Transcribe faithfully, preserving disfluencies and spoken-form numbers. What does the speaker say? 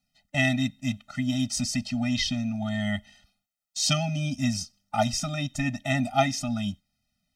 And it, it creates a situation where Sony is isolated and isolate